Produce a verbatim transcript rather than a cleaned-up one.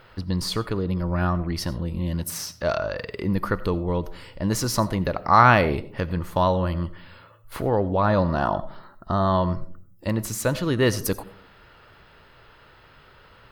has been circulating around recently, and it's uh, in the crypto world. And this is something that I have been following for a while now. Um, and it's essentially this. It's a